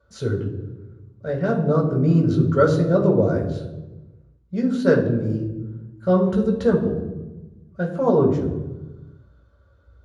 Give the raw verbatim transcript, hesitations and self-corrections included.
answered, I have not the means of dressing otherwise. You said to me, Come to the temple. I followed you.